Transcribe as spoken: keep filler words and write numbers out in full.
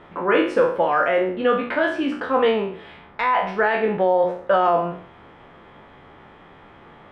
great so far. And, you know, because he's coming at Dragon Ball um,